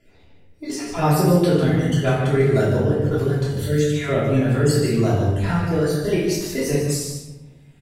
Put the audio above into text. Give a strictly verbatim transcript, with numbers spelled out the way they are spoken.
Is it possible to learn introductory level equivalent to the first year of university level calculus-based physics?